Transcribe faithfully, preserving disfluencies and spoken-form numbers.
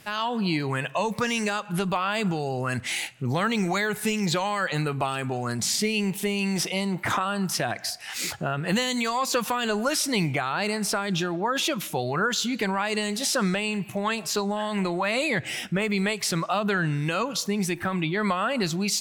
value in opening up the Bible and learning where things are in the Bible and seeing things in context. Um, and then you'll also find a listening guide inside your worship folder, so you can write in just some main points along the way, or maybe make some other notes, things that come to your mind as we